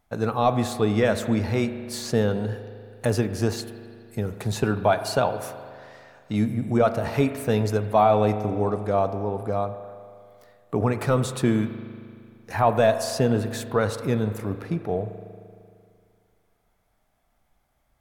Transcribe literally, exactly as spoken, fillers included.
then obviously, yes, we hate sin as it exists, you know, considered by itself. You, you, we ought to hate things that violate the Word of God, the will of God. But when it comes to how that sin is expressed in and through people,